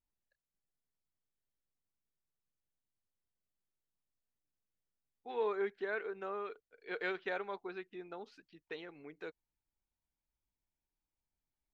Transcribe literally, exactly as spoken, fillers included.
Pô, eu quero, não, eu, eu quero uma coisa que não se- que tenha muita.